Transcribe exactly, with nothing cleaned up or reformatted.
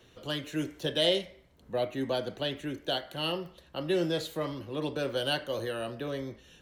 Plain Truth Today, brought to you by the plain truth dot com. I'm doing this from a little bit of an echo here. I'm doing